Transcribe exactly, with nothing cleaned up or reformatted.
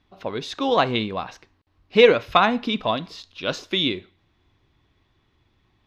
for a school, I hear you ask? Here are five key points just for you.